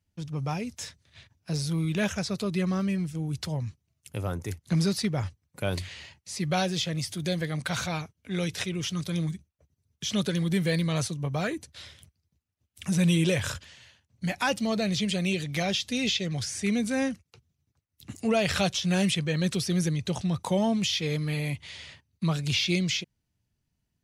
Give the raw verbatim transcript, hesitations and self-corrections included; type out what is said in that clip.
בבית, אז הוא ילך לעשות עוד יממים והוא יתרום. הבנתי. גם זאת סיבה. כן. סיבה זה שאני סטודנט וגם ככה לא התחילו שנות הלימודים, שנות הלימודים ואין לי מה לעשות בבית, אז אני אלך. מעט מאוד האנשים שאני הרגשתי שהם עושים את זה, אולי אחד, שניים שבאמת עושים את זה מתוך מקום, שהם uh, מרגישים ש...